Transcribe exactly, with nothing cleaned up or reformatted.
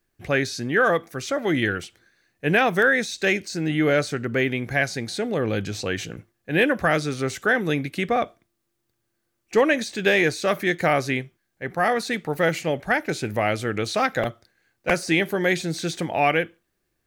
place in Europe for several years, and now various states in the U S are debating passing similar legislation, and enterprises are scrambling to keep up. Joining us today is Safia Kazi, a privacy professional practice advisor to S A C A, that's the Information System Audit